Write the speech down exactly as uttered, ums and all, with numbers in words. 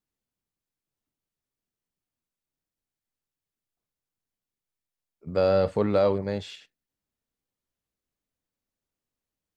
ده فل قوي، ماشي.